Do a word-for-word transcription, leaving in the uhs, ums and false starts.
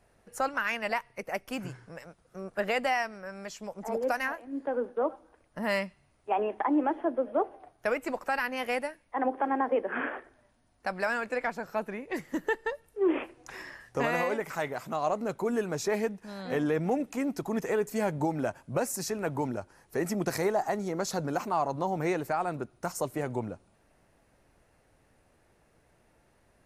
اتصال معانا. لا اتاكدي غاده مش م... انت مقتنعه امتى بالظبط؟ ها يعني في انهي مشهد بالظبط؟ طب انت مقتنعه ان هي غاده؟ انا مقتنعه انها غاده. طب لو انا قلت لك عشان خاطري طب انا هقول لك حاجه، احنا عرضنا كل المشاهد اللي ممكن تكون اتقالت فيها الجمله بس شلنا الجمله، فانت متخيله انهي مشهد من اللي احنا عرضناهم هي اللي فعلا بتحصل فيها الجمله؟